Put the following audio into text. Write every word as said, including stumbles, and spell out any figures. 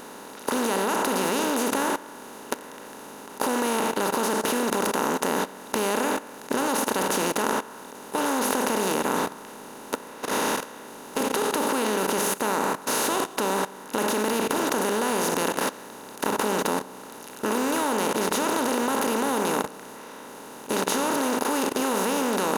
quindi all'atto di vendita come la cosa più importante per la nostra attività o la nostra carriera. E tutto quello che sta sotto la chiamerei punta dell'iceberg, appunto l'unione, il giorno del matrimonio, il giorno in cui io vendo